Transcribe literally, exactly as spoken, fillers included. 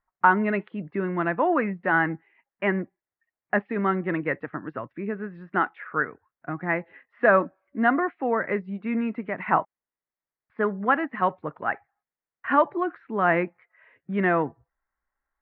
I'm going to keep doing what I've always done and assume I'm going to get different results, because it's just not true. Okay. So number four is you do need to get help. So what does help look like? Help looks like, you know,